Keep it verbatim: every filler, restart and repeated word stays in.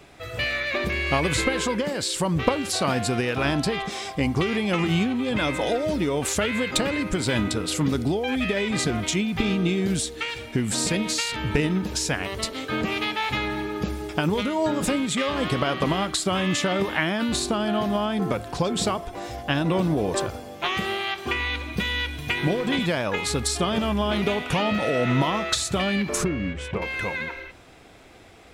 I'll have special guests from both sides of the Atlantic, including a reunion of all your favourite telly presenters from the glory days of G B News who've since been sacked. And we'll do all the things you like about the Mark Steyn Show and Steyn Online, but close up and on water. More details at steyn online dot com or mark steyn cruise dot com.